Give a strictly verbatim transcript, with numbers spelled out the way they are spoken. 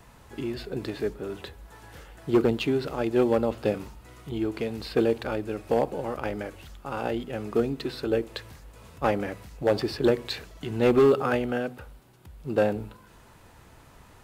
is disabled. You can choose either one of them. You can select either P O P or I M A P. I am going to select I M A P. Once you select enable I M A P, then